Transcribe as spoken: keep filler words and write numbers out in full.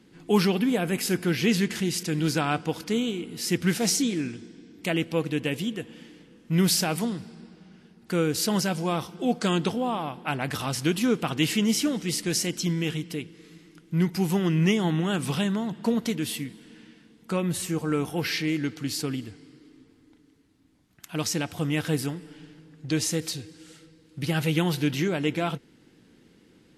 Aujourd'hui, avec ce que Jésus-Christ nous a apporté, c'est plus facile qu'à l'époque de David. Nous savons que sans avoir aucun droit à la grâce de Dieu, par définition, puisque c'est immérité, nous pouvons néanmoins vraiment compter dessus, comme sur le rocher le plus solide. Alors c'est la première raison de cette bienveillance de Dieu à l'égard